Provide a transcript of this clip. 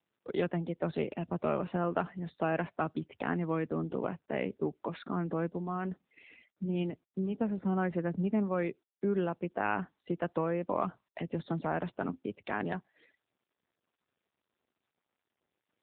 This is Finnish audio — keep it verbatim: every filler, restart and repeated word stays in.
jotenkin tosi epätoivoiselta, jos sairastaa pitkään, niin voi tuntua, että ei tule koskaan toipumaan. Niin mitä sä sanoisit, että miten voi ylläpitää sitä toivoa, että jos on sairastanut pitkään ja